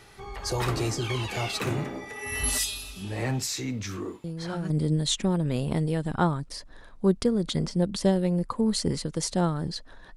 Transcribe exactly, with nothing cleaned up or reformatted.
Solve the cases when the cops come. Nancy Drew. And in astronomy and the other arts, were diligent in observing the courses of the stars